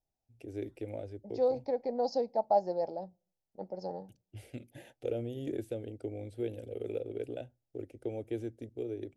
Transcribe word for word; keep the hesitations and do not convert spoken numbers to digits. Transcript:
que se quemó hace Yo poco. creo que no soy capaz de verla en persona. Para mí es también como un sueño, la verdad, verla, porque como que ese tipo de